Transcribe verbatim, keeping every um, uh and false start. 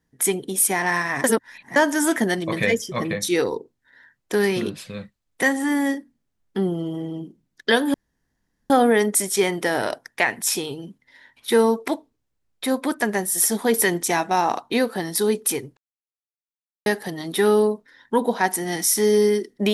经一下啦。但就是可能你们在一，OK 起很 OK，久，对，是是，但是嗯，人和人之间的感情就不就不单单只是会增加吧，也有可能是会减，也有可能就如果他真的是离。